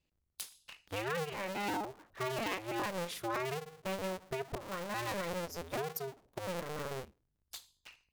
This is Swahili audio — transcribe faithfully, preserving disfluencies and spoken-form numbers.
Jioni ya leo, hali ya hewa ni shwari, yenye upepo mwanana na nyuzi joto kumi na nane.